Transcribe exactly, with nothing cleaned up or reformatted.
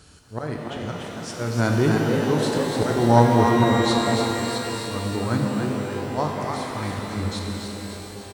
Right, Josh, that's handy. We'll still play along with what I'm going. A lot of funny things.